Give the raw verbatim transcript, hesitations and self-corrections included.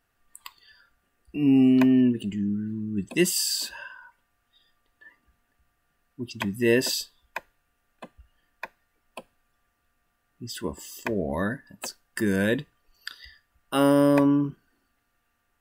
Mm, we can do this. We can do this. These to a four. That's good. Um,